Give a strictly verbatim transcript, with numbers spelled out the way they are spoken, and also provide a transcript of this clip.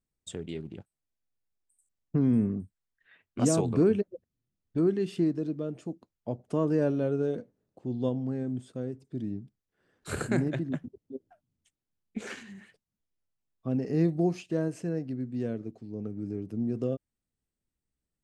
söyleyebiliyor. Hmm. Nasıl Ya olurdu? böyle böyle şeyleri ben çok aptal yerlerde kullanmaya müsait biriyim. Ne bileyim, hani ev boş gelsene gibi bir yerde kullanabilirdim ya da